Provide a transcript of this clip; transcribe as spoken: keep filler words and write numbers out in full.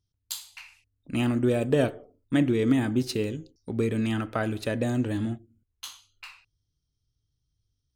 Niano dwe adek me dwe me abichel obedo niano pa luca dan remo.